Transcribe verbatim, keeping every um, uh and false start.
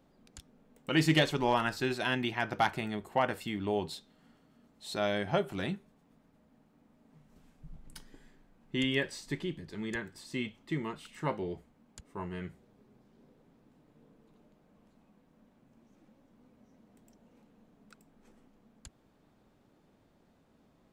But at least he gets rid of the Lannisters, and he had the backing of quite a few lords. So, hopefully, he gets to keep it, and we don't see too much trouble from him.